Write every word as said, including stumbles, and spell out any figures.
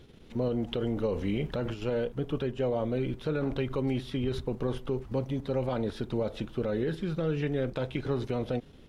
monitoringowi. Także my tutaj działamy i celem tej komisji jest po prostu monitorowanie sytuacji, która jest i znalezienie takich rozwiązań.